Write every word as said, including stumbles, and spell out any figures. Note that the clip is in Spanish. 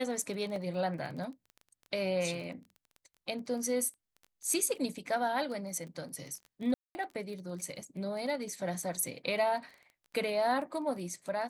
sabes que viene de Irlanda, ¿no? Sí. Eh, entonces, sí significaba algo en ese entonces. No era pedir dulces, no era disfrazarse, era crear como disfraz